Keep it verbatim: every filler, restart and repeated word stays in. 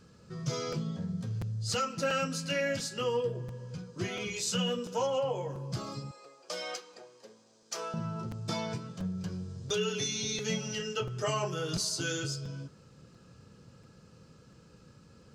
Sometimes there's no reason for believing in the promises